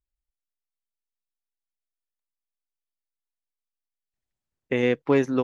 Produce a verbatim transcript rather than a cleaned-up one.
Eh, pues lo